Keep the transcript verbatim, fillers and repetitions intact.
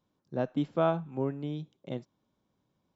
Latifa Murni and